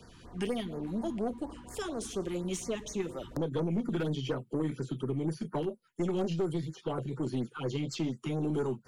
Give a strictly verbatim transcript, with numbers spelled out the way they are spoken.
Breno Lungobuco fala sobre a iniciativa. Uma gama muito grande de apoio à infraestrutura municipal e no ano de dois mil e vinte e quatro, inclusive, a gente tem um número